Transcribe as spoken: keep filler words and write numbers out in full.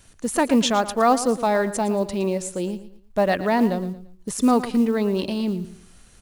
The second shots were also fired simultaneously, but at random, the smoke hindering the aim.